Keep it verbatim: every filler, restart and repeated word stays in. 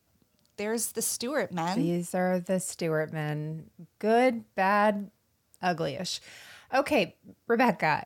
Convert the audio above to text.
there's the Stewart men. These are the Stewart men. Good, bad, ugly-ish. Okay, Rebecca,